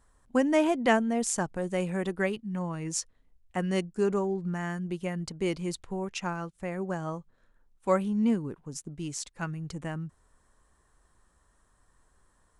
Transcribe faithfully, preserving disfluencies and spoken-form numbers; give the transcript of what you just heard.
When they had done their supper, they heard a great noise, and the good old man began to bid his poor child farewell, for he knew it was the beast coming to them.